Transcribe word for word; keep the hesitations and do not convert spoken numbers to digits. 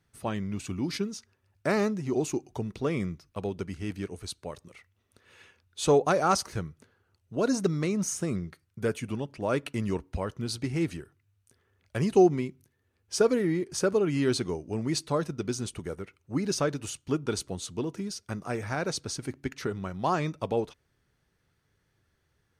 find new solutions, and he also complained about the behavior of his partner. So I asked him, what is the main thing that you do not like in your partner's behavior? And he told me, several, several years ago, when we started the business together, we decided to split the responsibilities, and I had a specific picture in my mind about